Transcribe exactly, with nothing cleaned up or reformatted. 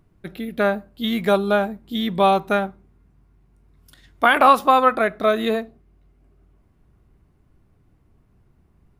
Circuit है, की गल है, की बात है। पैंठ हाउस पावर ट्रैक्टर है जी ये।